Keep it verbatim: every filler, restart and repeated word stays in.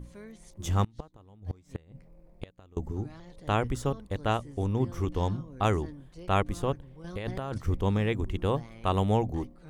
ঝাম্পা তালম হৈছে এটা লঘু, তাৰ পিছত এটা অনুধ্ৰুতম আৰু তাৰ পিছত এটা ধ্ৰুতমেৰে গঠিত তালমৰ গোট।